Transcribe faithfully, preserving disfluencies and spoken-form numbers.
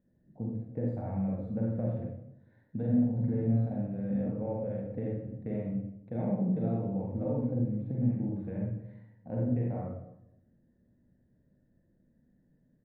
كنت التاسع على المدرسة، ده الفشل. دايما كنت تلاقيني مثلا الرابع التالت التاني كده، عمري ما كنت الأول برضه. الأول مش لازم مش لازم مجهود، فاهم؟ لازم تتعب.